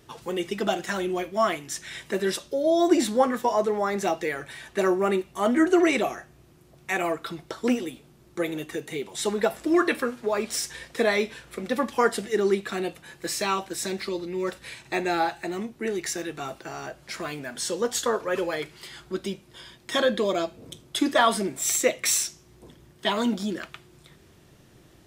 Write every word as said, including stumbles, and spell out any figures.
when they think about Italian white wines, that there's all these wonderful other wines out there that are running under the radar and are completely bringing it to the table. So we've got four different whites today from different parts of Italy, kind of the south, the central, the north, and uh, and I'm really excited about uh, trying them. So let's start right away with the Terra d'Oro two thousand six Valangina.